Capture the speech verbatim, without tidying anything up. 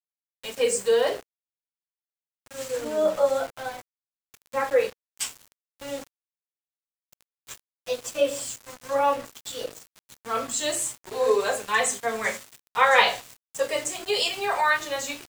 It tastes good? Mm. Zachary. Mm. It tastes scrumptious. Scrumptious? Ooh, that's a nice and firm word. Alright, so continue eating your orange, and as you can